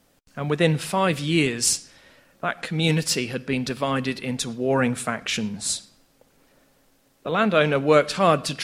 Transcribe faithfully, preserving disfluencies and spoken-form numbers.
And within five years, that community had been divided into warring factions. The landowner worked hard to